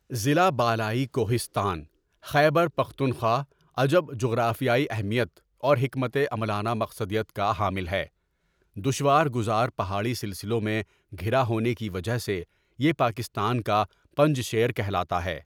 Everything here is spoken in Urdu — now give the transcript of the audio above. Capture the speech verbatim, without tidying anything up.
ضلع بالائی کوہستان، خیبر پختونخوا عجب جغرافیائی اہمیت اور حکمت عملانہ مقصدیت کا حامل ہے دشوار گزار پہاڑی سلسلوں میں گھرا ہونے کی وجہ سے یہ پاکستان کا پنج شیر کہلاتا ہے.